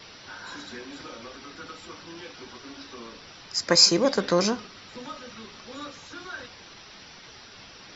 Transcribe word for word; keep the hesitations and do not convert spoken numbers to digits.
спасибо ты тоже